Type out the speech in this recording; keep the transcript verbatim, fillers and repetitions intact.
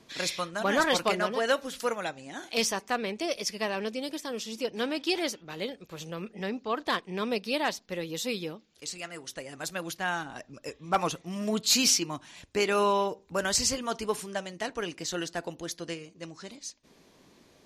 Respóndanos, bueno, porque no puedo, pues fórmula mía. Exactamente, es que cada uno tiene que estar en su sitio. ¿No me quieres? Vale, pues no, no importa, no me quieras, pero yo soy yo. Eso ya me gusta y además me gusta, vamos, muchísimo. Pero, bueno, ¿ese es el motivo fundamental por el que solo está compuesto de, de mujeres?